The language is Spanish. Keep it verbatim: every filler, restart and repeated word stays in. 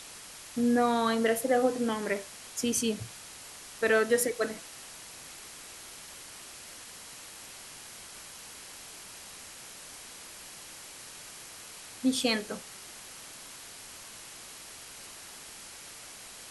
No, en Brasil es otro nombre. Sí, sí, pero yo sé cuál es. Vigento.